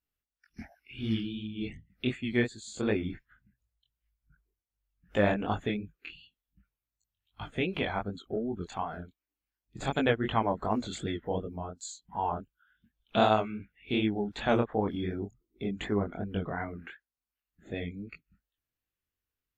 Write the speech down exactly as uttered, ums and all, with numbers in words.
he, if you go to sleep, then I think, I think it happens all the time. It's happened every time I've gone to sleep while the mod's on. Um, he will teleport you into an underground thing.